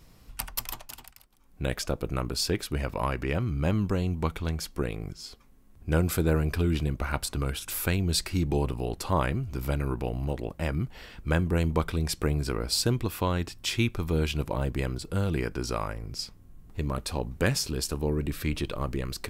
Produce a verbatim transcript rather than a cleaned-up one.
Next up at number six, we have I B M membrane buckling springs. Known for their inclusion in perhaps the most famous keyboard of all time, the venerable Model M, membrane buckling springs are a simplified, cheaper version of I B M's earlier designs. In my top best list, I've already featured I B M's